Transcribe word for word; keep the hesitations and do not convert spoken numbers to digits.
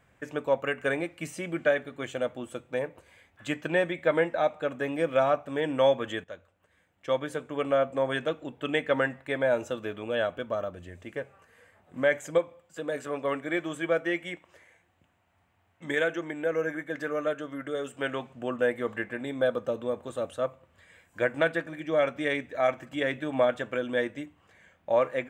इसमें कोऑपरेट करेंगे। किसी भी टाइप के क्वेश्चन आप पूछ सकते हैं। जितने भी कमेंट आप कर देंगे रात में नौ बजे तक, चौबीस अक्टूबर रात नौ बजे तक, उतने कमेंट के मैं आंसर दे दूंगा यहाँ पे बारह बजे, ठीक है। मैक्सिमम से मैक्सिमम कमेंट करिए। दूसरी बात ये कि मेरा जो मिनरल और एग्रीकल्चर वाला जो वीडियो है उसमें लोग बोल रहे हैं कि अपडेटेड नहीं। मैं बता दूं आपको साफ साफ, घटना चक्र की जो आरती आई आर्थिकी आई थी वो मार्च अप्रैल में आई थी, और